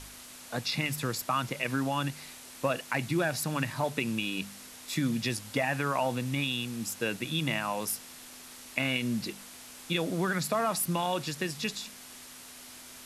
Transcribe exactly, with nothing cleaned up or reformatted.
a chance to respond to everyone, but I do have someone helping me to just gather all the names, the the emails, and you know, we're gonna start off small, just as just